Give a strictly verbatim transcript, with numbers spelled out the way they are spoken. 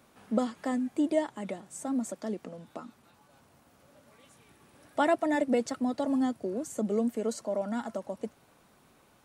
bahkan tidak ada sama sekali penumpang. Para penarik becak motor mengaku sebelum virus corona atau covid